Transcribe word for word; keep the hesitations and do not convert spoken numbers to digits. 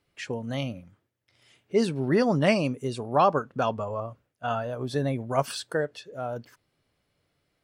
actual name. His real name is Robert Balboa. Uh, it was in a rough script uh,